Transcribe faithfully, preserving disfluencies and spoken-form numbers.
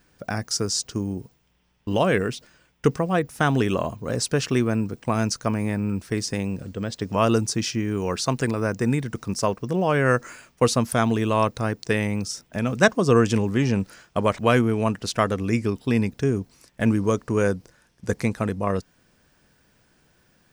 access to lawyers to provide family law, right? Especially when the client's coming in facing a domestic violence issue or something like that. They needed to consult with a lawyer for some family law type things. You know, that was the original vision about why we wanted to start a legal clinic too. And we worked with the King County Bar.